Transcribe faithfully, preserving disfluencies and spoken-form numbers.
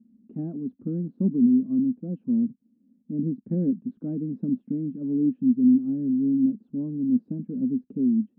cat was purring soberly on the threshold, and his parrot describing some strange evolutions in an iron ring that swung in the center of his cage.